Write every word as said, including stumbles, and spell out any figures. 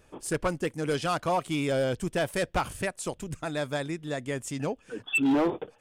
C'est pas une technologie encore qui est euh, tout à fait parfaite, surtout dans la vallée de la Gatineau. Gatineau.